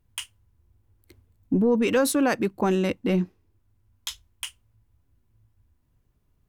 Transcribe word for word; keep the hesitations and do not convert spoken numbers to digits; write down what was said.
Buubi ɗo sula ɓikkon leɗɗe.